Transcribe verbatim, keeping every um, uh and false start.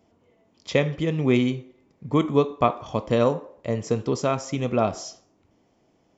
Champion Way Goodwood Park Hotel and Sentosa Cineblast